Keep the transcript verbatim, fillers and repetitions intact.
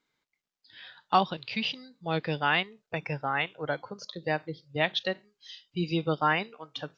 Auch in Küchen, Molkereien, Bäckereien oder kunstgewerblichen Werkstätten wie Webereien und Töpfereien